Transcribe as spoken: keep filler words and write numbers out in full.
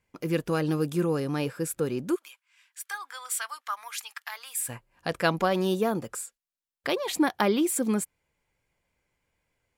виртуального героя моих историй Дуби, стал голосовой помощник Алиса от компании Яндекс. Конечно, Алиса в настоящем